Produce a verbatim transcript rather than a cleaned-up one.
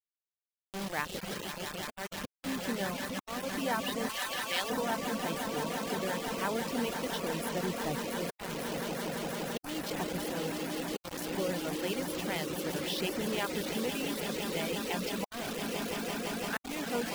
rapidly. Our children to know all of the options available after high school so they're empowered to make the choice that is best for them. In each episode, we explore the latest trends that are shaping the opportunities of today and tomorrow. I'm your host,